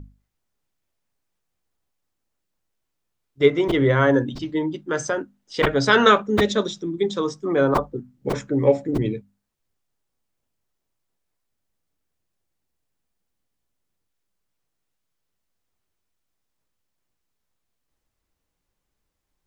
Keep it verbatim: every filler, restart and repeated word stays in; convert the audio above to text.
Dediğin gibi ya, aynen. İki gün gitmezsen şey yapıyorsun. Sen ne yaptın? Ne çalıştın? Bugün çalıştın mı ya da ne yaptın? Boş gün mü? Off gün müydü?